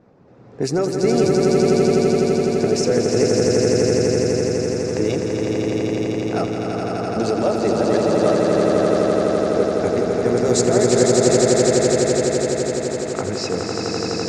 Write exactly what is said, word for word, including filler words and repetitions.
There's no theme. Can we start a theme? Theme? Oh, there's a love theme. But there was no Star Trek. I was so...